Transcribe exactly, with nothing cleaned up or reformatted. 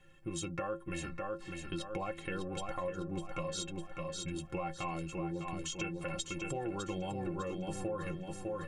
He was a dark man. A dark man. His black hair was powdered with dust, and his black eyes were looking steadfastly forward along the road before him. Before him.